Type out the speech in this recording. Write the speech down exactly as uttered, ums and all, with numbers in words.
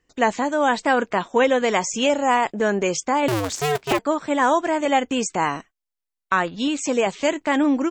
desplazado hasta Horcajuelo de la Sierra, donde está el museo que acoge la obra del artista. Allí se le acercan un grupo